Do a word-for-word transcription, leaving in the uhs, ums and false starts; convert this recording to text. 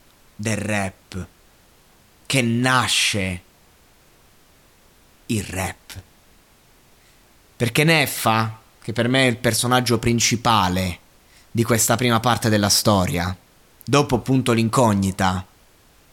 del rap, che nasce il rap. Perché Neffa, che per me è il personaggio principale di questa prima parte della storia, dopo appunto l'incognita,